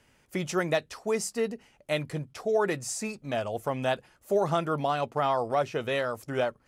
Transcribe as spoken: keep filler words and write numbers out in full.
featuring that twisted and contorted seat metal from that four hundred mile per hour rush of air through that